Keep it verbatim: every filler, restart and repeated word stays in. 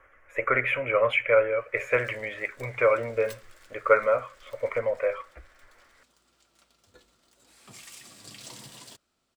Ses collections du Rhin supérieur et celles du musée Unterlinden de Colmar sont complémentaires.